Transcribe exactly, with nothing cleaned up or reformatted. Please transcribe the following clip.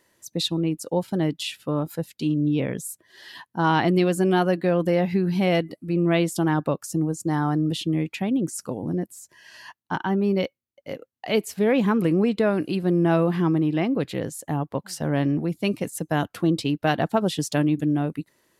special needs orphanage for fifteen years. Uh, and there was another girl there who had been raised on our books and was now in missionary training school. And it's, I mean, it, it it's very humbling. We don't even know how many languages our books are in. We think it's about twenty, but our publishers don't even know because